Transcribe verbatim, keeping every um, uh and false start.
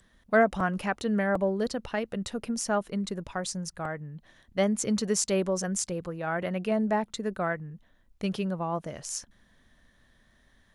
Whereupon Captain Marable lit a pipe and took himself into the parson's garden, thence into the stables and stable-yard, and again back to the garden, thinking of all this.